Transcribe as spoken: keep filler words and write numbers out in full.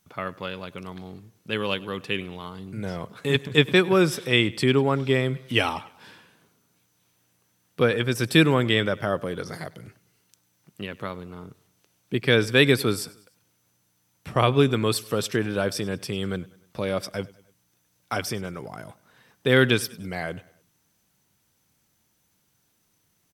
power play like a normal? They were like rotating lines. No, if if it was a two to one game, yeah. But if it's a two to one game, that power play doesn't happen. Yeah, probably not. Because Vegas was probably the most frustrated I've seen a team in playoffs I've I've seen in a while. They were just mad.